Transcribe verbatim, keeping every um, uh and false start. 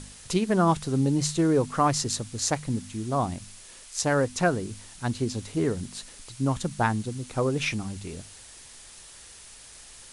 But even after the ministerial crisis of the second of July, Tsereteli and his adherents did not abandon the coalition idea.